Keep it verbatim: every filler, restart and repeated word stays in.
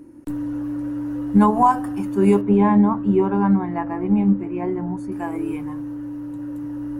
Nowak estudió piano y órgano en la Academia Imperial de Música de Viena.